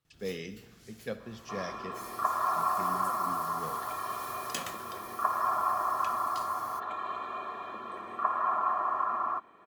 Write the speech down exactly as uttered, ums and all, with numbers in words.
Spade picked up his jacket and came out into the road.